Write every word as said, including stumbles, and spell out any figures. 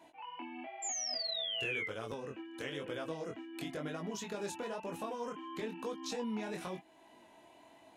Teleoperador, teleoperador, quítame la música de espera, por favor, que el coche me ha dejado...